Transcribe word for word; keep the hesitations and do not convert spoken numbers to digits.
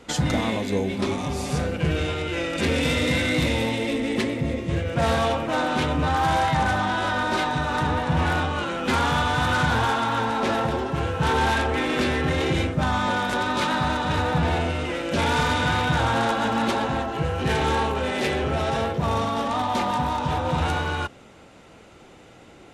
Chicago as always.